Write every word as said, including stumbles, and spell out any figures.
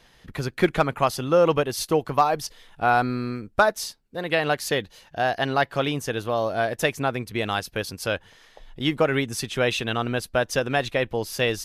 because it could come across a little bit as stalker vibes. Um, but then again, like I said, uh, and like Colleen said as well, uh, it takes nothing to be a nice person. So you've got to read the situation, Anonymous. But uh, the Magic eight Ball says,